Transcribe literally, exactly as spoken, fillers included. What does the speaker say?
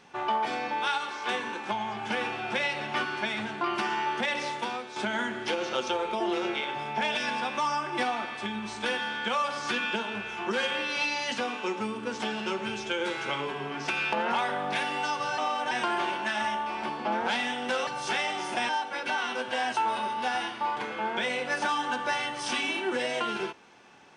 Mouse in the cornfield, picking pen. Pitchfork turn, just a circle again. Hey, that's a barnyard two-step, do-si-do. Raise up a rookus till the rooster crows. Hark and the wood every night. And the saints up by the dashboard light. Baby's on the bench, she ready to